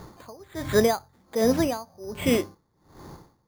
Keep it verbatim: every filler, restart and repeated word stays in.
投资资料更是要获取。